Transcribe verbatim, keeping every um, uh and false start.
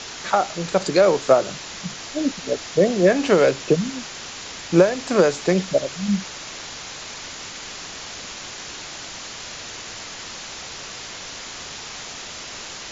we have to go فعلا. interesting interesting لا interesting فعلا.